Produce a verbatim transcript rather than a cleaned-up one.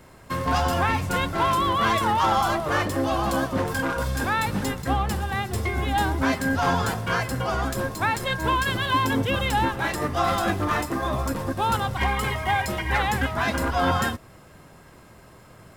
Christ is born. Christ is born. Christ is born. Christ is born in the land of Judea. Christ is born. Christ is born. Christ is born in the land of Judea. Christ is born. Christ is born. Born of the Holy Virgin Mary. Christ is born.